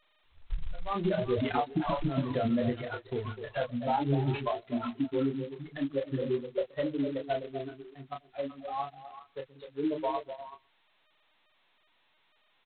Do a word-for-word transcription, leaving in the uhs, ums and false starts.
Also die Aufnahme der Meditation, das hat wahnsinnig Spaß gemacht. Die Volumen, die Endlösung, das Tempo mit der Teilnehmer, das ist einfach ein Jahr, das ist wunderbar.